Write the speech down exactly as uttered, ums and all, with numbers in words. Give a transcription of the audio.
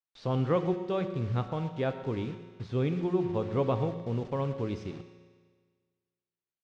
চন্দ্ৰগুপ্তই সিংহাসন ত্যাগ কৰি জৈন গুৰু ভদ্ৰবাহুক অনুসৰণ কৰিছিল।